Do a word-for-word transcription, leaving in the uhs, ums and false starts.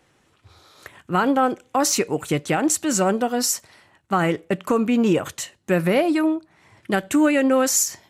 Wandern ist ja auch etwas ganz Besonderes, weil es kombiniert Bewegung, Naturgenuss,